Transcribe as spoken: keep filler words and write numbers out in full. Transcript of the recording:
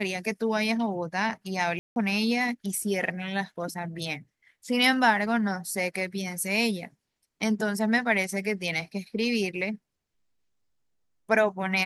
gustaría que tú vayas a Bogotá y hables con ella y cierren las cosas bien. Sin embargo, no sé qué piense ella. Entonces me parece que tienes que escribirle, proponer